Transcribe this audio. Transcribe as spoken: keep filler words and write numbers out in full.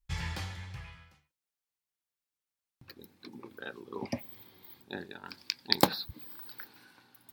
Add a little, there you are, thanks.